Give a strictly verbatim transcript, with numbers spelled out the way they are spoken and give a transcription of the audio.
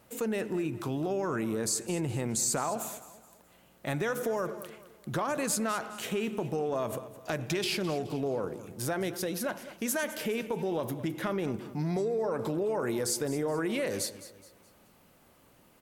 infinitely glorious in himself, and therefore God is not capable of additional glory. Does that make sense? He's not, he's not capable of becoming more glorious than he already is.